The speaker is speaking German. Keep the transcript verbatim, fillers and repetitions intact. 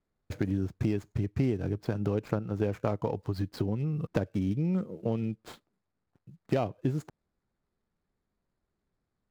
Beispiel dieses P S P P, da gibt es ja in Deutschland eine sehr starke Opposition dagegen und ja, ist es